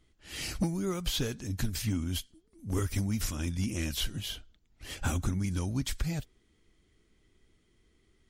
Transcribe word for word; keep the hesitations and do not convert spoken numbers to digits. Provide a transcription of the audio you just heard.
When we are upset and confused, where can we find the answers? How can we know which path?